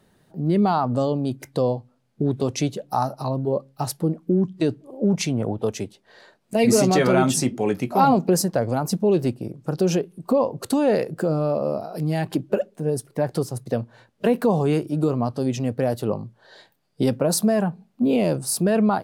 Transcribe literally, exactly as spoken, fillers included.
nemá veľmi kto útočiť a, alebo aspoň ú, účinne útočiť. Myslíte v rámci politikov? Áno, presne tak, v rámci politiky. Pretože ko, kto je k, nejaký, pre, takto sa spýtam, pre koho je Igor Matovič nepriateľom? Je pre Smer? Nie, Smer má